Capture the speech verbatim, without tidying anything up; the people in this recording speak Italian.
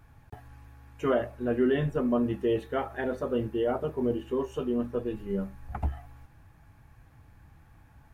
Cioè, la violenza banditesca era stata impiegata come risorsa di una strategia.